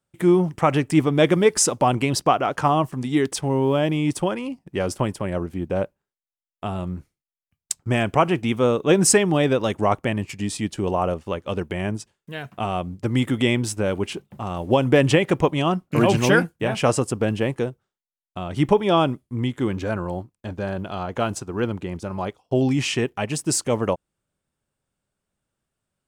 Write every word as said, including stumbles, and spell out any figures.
Project Diva Mega Mix up on GameSpot dot com from the year twenty twenty. Yeah, it was twenty twenty. I reviewed that. Um, man, Project Diva, like in the same way that like Rock Band introduced you to a lot of like other bands. Yeah. Um, the Miku games that which uh one Ben Janka put me on originally. Oh, sure. Yeah, yeah. Shouts out to Ben Janka. Uh, he put me on Miku in general, and then uh, I got into the rhythm games, and I'm like, holy shit! I just discovered a